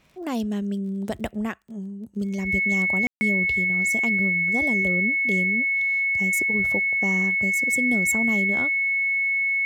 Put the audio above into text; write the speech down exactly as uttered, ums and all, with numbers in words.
Lúc này mà mình vận động nặng, mình làm việc nhà quá là nhiều thì nó sẽ ảnh hưởng rất là lớn đến cái sự hồi phục và cái sự sinh nở sau này nữa.